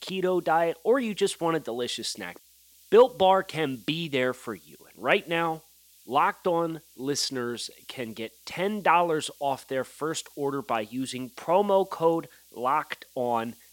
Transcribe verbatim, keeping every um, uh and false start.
keto diet, or you just want a delicious snack, Built Bar can be there for you. And right now, Locked On listeners can get ten dollars off their first order by using promo code LOCKEDON